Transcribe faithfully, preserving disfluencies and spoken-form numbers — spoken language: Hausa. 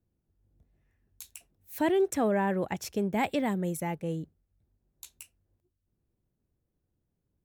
Farin tauraro a cikin da'ira mai zagaye.